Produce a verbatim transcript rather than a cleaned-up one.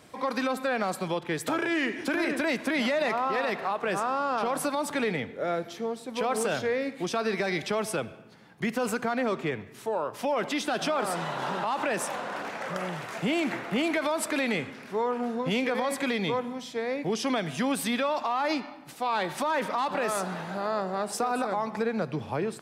Կորդիլոստեր են ասնում ոտքեից տակ։ Թրի, թրի, թրի, թրի, երեք, երեք, ապրես։ Չորսը ոնց կլինի։ Չորսը, ուշադիր գագիկ, չորսը։ Բիթլզը քանի հոգի են։ Four. Four, ճիշտ է, չորս։ Ապրես։ Հինգ, հինգը ոնց կլինի։ Հինգը ոնց կլինի։ Հուշում եմ, U zero I five. Five, ապրես։ Սա հələ անգլերենն է, դու հայոց